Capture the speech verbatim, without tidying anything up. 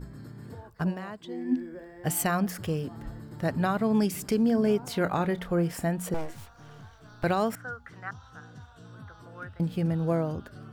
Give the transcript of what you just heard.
Imagine a soundscape that not only stimulates your auditory senses, but also connects us with the more than human world.